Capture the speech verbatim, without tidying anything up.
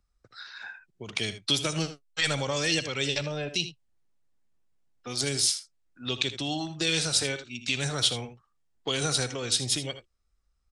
porque tú estás muy enamorado de ella, pero ella no de ti. Entonces, lo que tú debes hacer, y tienes razón, puedes hacerlo, es encima,